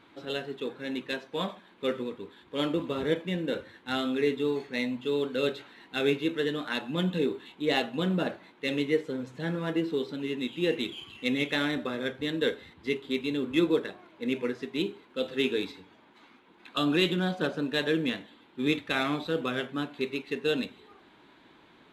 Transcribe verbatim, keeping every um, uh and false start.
મસાલા છે ચોખાની નિકાસ પણ કરતું હતું, પરંતુ ભારતની અંદર આ અંગ્રેજો, ફ્રેન્ચો, ડચ આવી જે પ્રજાનું આગમન થયું એ આગમન બાદ તેમની જે સંસ્થાનવાદી શોષણની જે નીતિ હતી એને કારણે ભારતની અંદર જે ખેતીના ઉદ્યોગો હતા એની પરિસ્થિતિ કથળી ગઈ છે. અંગ્રેજોના શાસનકાળ દરમિયાન વિવિધ કારણોસર ભારતમાં ખેતી ક્ષેત્રને